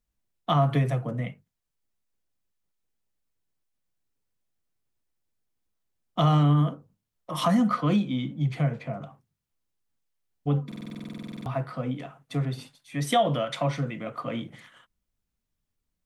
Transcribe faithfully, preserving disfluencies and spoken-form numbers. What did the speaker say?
啊，对，在国内。嗯，好像可以一片儿一片儿的。还可以啊，就是学校的超市里边儿可以。